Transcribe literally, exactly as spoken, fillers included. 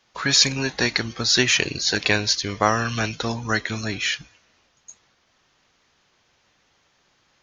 increasingly taken positions against environmental regulation.